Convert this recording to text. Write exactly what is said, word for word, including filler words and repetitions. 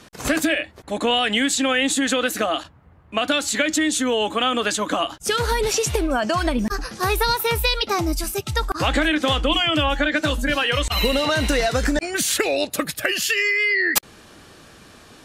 先生、ここは入試の演習場ですが、また市街地演習を行うのでしょうか。勝敗のシステムはどうなります？あ、相沢先生みたいな除籍とか。別れるとはどのような別れ方をすればよろしい？このマントやばくない？聖徳太子